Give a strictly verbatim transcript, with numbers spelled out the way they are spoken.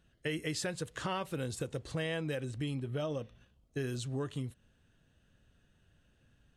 a, a sense of confidence that the plan that is being developed is working.